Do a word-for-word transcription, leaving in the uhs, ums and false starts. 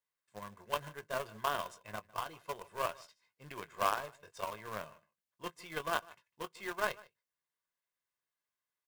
formed one hundred thousand miles and a body full of rust into a drive that's all your own. Look to your left. Look to your right.